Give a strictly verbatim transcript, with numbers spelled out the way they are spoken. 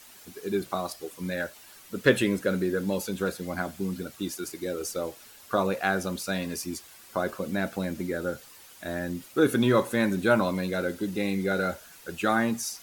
it, it is possible from there. The pitching is going to be the most interesting one, how Boone's going to piece this together. So probably, as I'm saying, is he's probably putting that plan together. And really for New York fans in general, I mean, you got a good game. You got a, a Giants